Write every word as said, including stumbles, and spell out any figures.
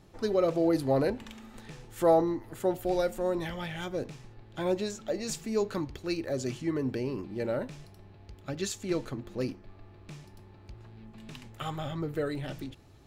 what I've always wanted from from Fallout four, and now I have it. And I just I just feel complete as a human being, you know? I just feel complete. I'm, I'm a very happy